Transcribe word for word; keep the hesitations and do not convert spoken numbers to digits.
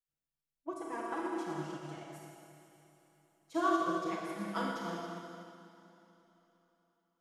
What about uncharged objects? Charged objects and uncharged